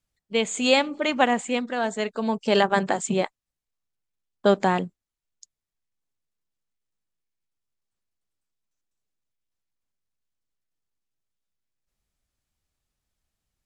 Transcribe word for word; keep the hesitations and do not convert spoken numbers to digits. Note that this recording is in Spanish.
De siempre y para siempre va a ser como que la fantasía total.